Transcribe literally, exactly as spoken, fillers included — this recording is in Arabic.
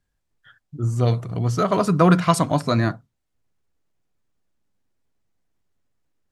بالظبط، بس هو خلاص الدوري اتحسم اصلا يعني.